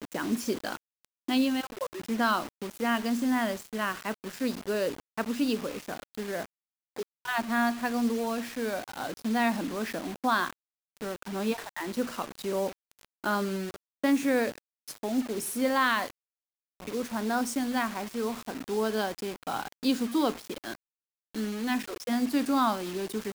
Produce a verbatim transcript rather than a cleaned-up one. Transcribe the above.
讲起的。那因为我们知道古希腊跟现在的希腊还不是一个还不是一回事儿，就是古希腊它它更多是呃存在着很多神话，就是可能也很难去考究。嗯，但是从古希腊流传到现在还是有很多的这个艺术作品。嗯，那首先最重要的一个就是